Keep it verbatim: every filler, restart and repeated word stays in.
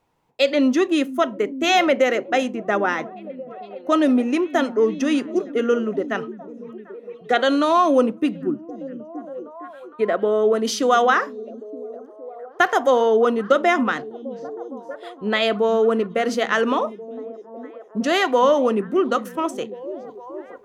eɗen jogii fodde temedere ɓaydi dawaaji kono mi limtan ɗo joyi ɓurɗe lollude tan gaɗanoo woni pitbull ɗiɗaɓo woni chihuahua tataɓo woni doberman nayeɓo woni berger allemand joyeɓo woni bulldog français